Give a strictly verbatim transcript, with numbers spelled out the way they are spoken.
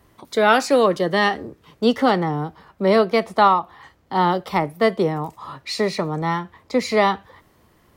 主要是我觉得你可能没有 get 到呃凯子的点是什么呢？就是